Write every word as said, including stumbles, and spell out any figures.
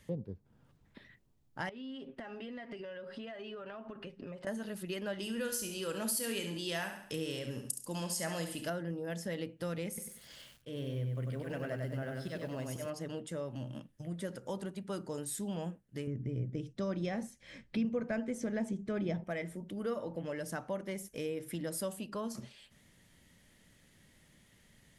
Ahí también la tecnología, digo, ¿no? Porque me estás refiriendo a libros y digo, no sé hoy en día eh, cómo se ha modificado el universo de lectores, eh, porque bueno, con la tecnología, como decíamos, hay mucho, mucho otro tipo de consumo de, de- de historias. Qué importantes son las historias para el futuro o como los aportes eh, filosóficos